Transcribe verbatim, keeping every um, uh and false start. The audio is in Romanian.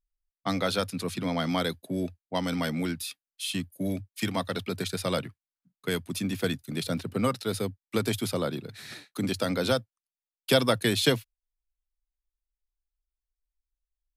angajat într-o firmă mai mare cu oameni mai mulți și cu firma care îți plătește salariul. Că e puțin diferit. Când ești antreprenor, trebuie să plătești tu salariile. Când ești angajat, chiar dacă e șef,